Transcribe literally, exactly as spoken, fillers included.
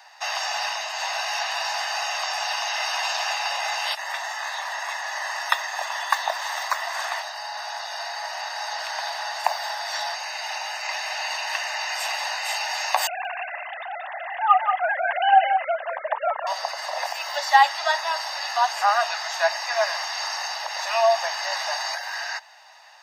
शहर के बारे में आपको बात कहाँ है? बिल्कुल शहर के बारे में। चलो बैठते हैं।